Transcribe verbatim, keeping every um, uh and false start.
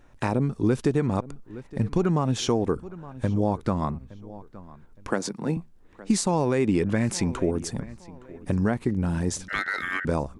Adam lifted him up and put him on his shoulder and walked on. Presently, he saw a lady advancing towards him and recognized Bella.